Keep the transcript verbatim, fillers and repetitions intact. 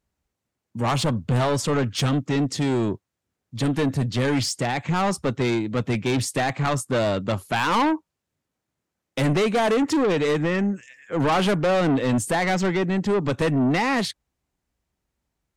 Raja Bell sort of jumped into jumped into Jerry Stackhouse, but they but they gave Stackhouse the the foul, and they got into it, and then Raja Bell and, and Stackhouse were getting into it, but then Nash